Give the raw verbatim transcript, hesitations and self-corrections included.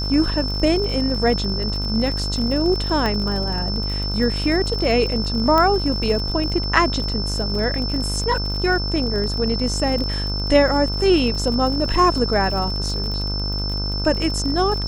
You have been in the regiment next to no time, my lad. You're here today, and tomorrow you'll be appointed adjutant somewhere and can snap your fingers when it is said, 'There are thieves among the Pavlograd officers.' But it's not